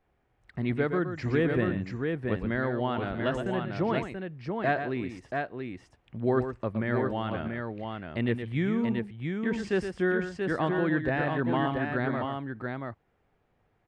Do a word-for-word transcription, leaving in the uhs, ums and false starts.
and you've, you've ever, ever driven, driven, driven with marijuana, marijuana less than a joint, less than a joint at, at least, at least, worth, worth of, marijuana. of marijuana, and if, and if you, and if you, your sister, your, sister, your uncle, your dad, your, your mom, your, dad, grandma, your mom, your grandma,